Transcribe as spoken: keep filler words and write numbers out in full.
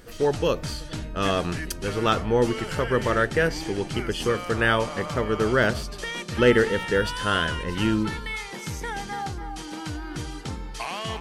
four books. Um, there's a lot more we could cover about our guests, but we'll keep it short for now and cover the rest later if there's time. And you